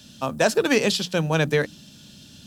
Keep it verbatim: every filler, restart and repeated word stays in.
Um, that's going to be an interesting one if they're